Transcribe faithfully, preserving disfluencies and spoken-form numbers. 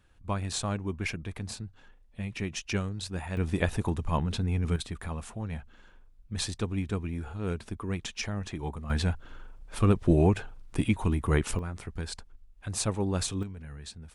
By his side were Bishop Dickinson, H H Jones, the head of the ethical department in the University of California, Missus W W Hurd, the great charity organizer, Philip Ward, the equally great philanthropist, and several lesser luminaries in the